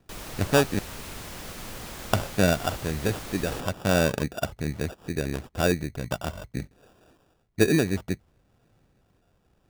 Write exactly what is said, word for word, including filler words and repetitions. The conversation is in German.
achtundsechziger, achtundsechziger, nostalgischer, achtzig. Der Übersicht